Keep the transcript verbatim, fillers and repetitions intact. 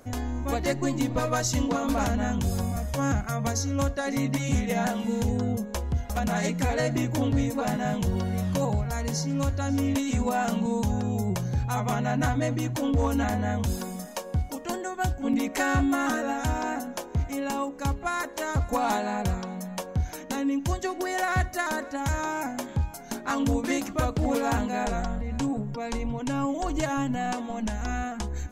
Wate kwenjipa bashingwa mbanangu Mapa abashilota lidi lyangu Bana ikale bikungwi banangu Nikola lishilota mili wangu Abana name bikungo nanangu Kutondo bakundi kamala Ila ukapata kwa lala Nani nkunjo gwila tata Angu biki pa kulangala Lidupa limona ujana mona